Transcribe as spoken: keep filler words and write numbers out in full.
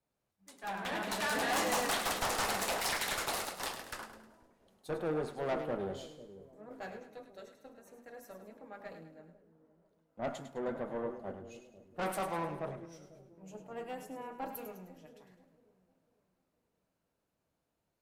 Co to jest wolontariusz? Wolontariusz to ktoś, kto bezinteresownie pomaga innym. Na czym polega wolontariusz? Praca wolontariuszy może polegać na bardzo różnych rzeczach.